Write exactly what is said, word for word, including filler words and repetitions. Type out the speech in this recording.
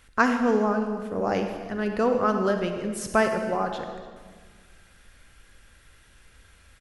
I have a longing for life, and I go on living in spite of logic.